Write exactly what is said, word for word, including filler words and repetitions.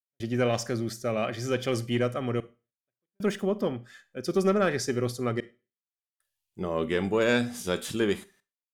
že ti ta láska zůstala a že jsi začal sbírat a modovat. Trošku o tom. Co to znamená, že jsi vyrostl na Game? No, Gameboye začaly vycházet